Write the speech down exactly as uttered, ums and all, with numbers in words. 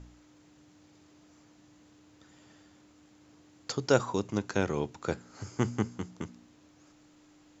тут охотно коробка